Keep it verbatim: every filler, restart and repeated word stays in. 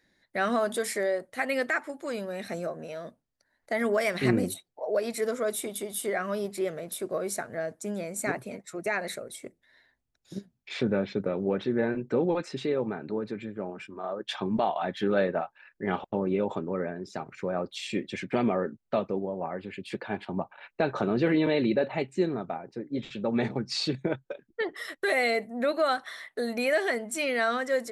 然后就是它那个大瀑布，因为很有名，但是我也还没嗯。去过。我一直都说去去去，然后一直也没去过。我就想着今年夏天暑假的时候去。是的，是的，我这边德国其实也有蛮多就这种什么城堡啊之类的，然后也有很多人想说要去，就是专门儿到德国玩儿就是去看城堡，但可能就是因为离得太近了吧，就一直都没有去。对，如果离得很近，然后就